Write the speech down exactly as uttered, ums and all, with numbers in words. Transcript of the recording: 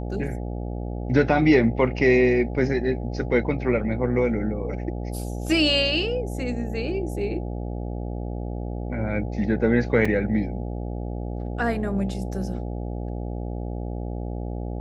Eh, Yo también, porque pues eh, eh, se puede controlar mejor lo del olor. Sí, sí, sí, sí, sí. Ah, sí, yo también escogería el mismo. Ay, no, muy chistoso.